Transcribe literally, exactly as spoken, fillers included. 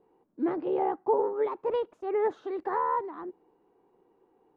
Man kan göra coola tricks i rutschkanan.